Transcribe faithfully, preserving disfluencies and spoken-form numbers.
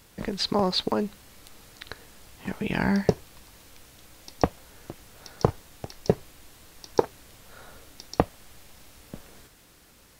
Second smallest one. Here we are.